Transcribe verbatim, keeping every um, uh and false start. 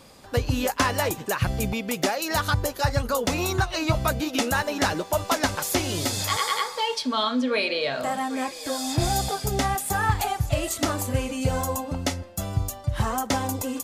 Ay iaalay, lahat ibibigay, lahat ay kayang gawin ng iyong pagiging nanay, lalo pang palakasin. F H Moms Radio. Tara na tumutok na sa F H Moms Radio. Habang